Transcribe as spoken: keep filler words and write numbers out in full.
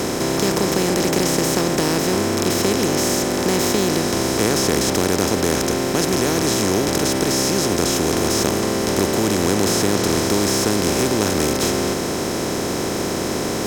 e acompanhando ele crescer saudável e feliz, né, filho? Essa é a história da Roberta, mas milhares de outras precisam da sua doação. Procure um Hemocentro e doe sangue regularmente.